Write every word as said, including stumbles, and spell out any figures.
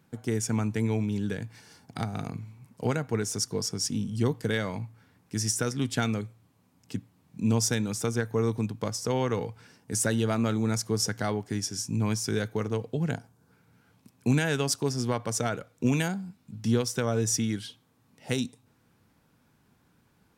que se mantenga humilde. Uh, ora por estas cosas. Y yo creo que si estás luchando, que no sé, no estás de acuerdo con tu pastor o está llevando algunas cosas a cabo que dices, no estoy de acuerdo, ora. Una de dos cosas va a pasar. Una, Dios te va a decir, hey,